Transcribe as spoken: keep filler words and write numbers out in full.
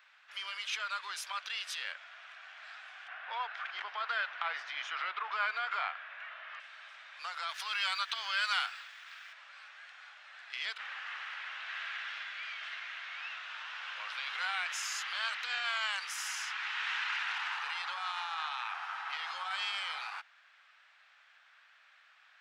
Мимо мяча ногой, смотрите. Оп, не попадает. А здесь уже другая нога. Нога Флориана Товена. И это... Можно играть. Мертенс. три-два. Игуаин.